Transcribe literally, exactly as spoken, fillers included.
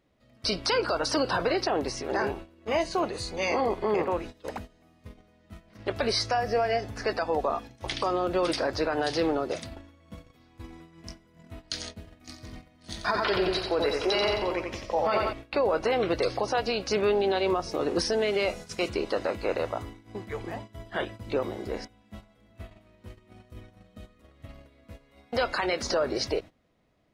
ちっちゃいからすぐ食べれちゃうんですよね。ね、そうですね。うんうん、ペロリと。やっぱり下味はねつけた方が他の料理と味が馴染むので。薄力粉ですね。はい。今日は全部で小さじいちぶんになりますので薄めでつけていただければ。両面？はい、両面です。では加熱調理して。